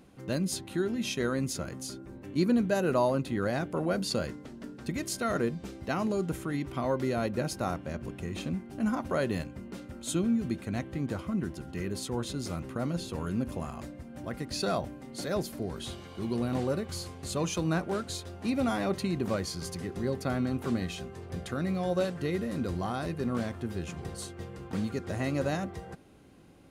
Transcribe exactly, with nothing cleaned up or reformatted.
Then securely share insights. Even embed it all into your app or website. To get started, download the free Power B I desktop application and hop right in. Soon you'll be connecting to hundreds of data sources on-premise or in the cloud, like Excel, Salesforce, Google Analytics, social networks, even IoT devices to get real-time information, and turning all that data into live interactive visuals. When you get the hang of that,